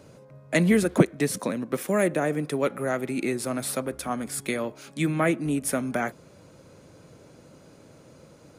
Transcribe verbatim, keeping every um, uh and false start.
And here's a quick disclaimer. Before I dive into what gravity is on a subatomic scale, you might need some back